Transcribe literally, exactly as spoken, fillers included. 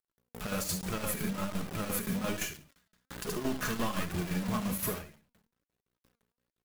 person, perfect moment, perfect emotion, to all collide within one affray.